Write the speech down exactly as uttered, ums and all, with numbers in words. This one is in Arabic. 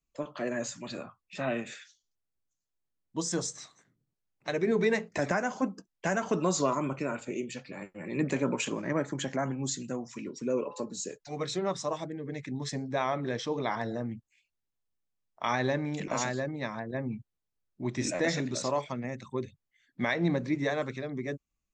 اتوقع ايه اللي هيحصل الماتش ده، مش عارف. بص يا اسطى، انا بيني وبينك. تع- تعال ناخد تعال ناخد نظره عامه كده على الفريقين بشكل عام، يعني نبدا كده ببرشلونه، ايه رايك فيهم بشكل عام الموسم ده وفي وفي دوري الابطال بالذات؟ هو برشلونه بصراحه بيني وبينك الموسم ده عامله شغل عالمي، عالمي للاسف. عالمي عالمي، وتستاهل للاسف للاسف. بصراحه ان هي تاخدها. مع اني مدريدي انا بكلام بجد،